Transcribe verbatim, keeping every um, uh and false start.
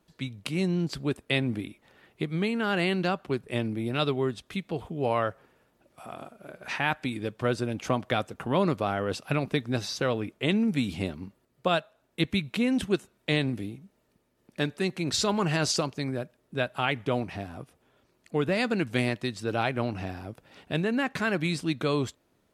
begins with envy. It may not end up with envy. In other words, people who are uh, happy that President Trump got the coronavirus, I don't think necessarily envy him, but it begins with envy and thinking someone has something that, that I don't have, or they have an advantage that I don't have, and then that kind of easily goes